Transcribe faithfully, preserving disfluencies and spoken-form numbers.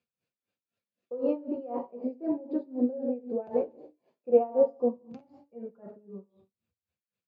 Hoy en día existen muchos mundos virtuales creados con fines educativos.